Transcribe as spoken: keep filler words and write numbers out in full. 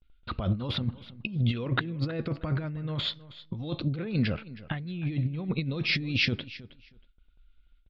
под носом и дергают за этот поганый нос. Вот Грейнджер, они ее днем и ночью ищут.